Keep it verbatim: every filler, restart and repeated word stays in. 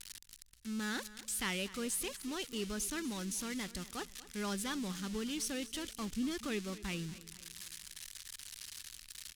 মা, ছাৰে কৈছে মই এইবছৰ মঞ্চৰ নাটকত ৰজা মহাবলীৰ চৰিত্ৰত অভিনয় কৰিব পাৰিম।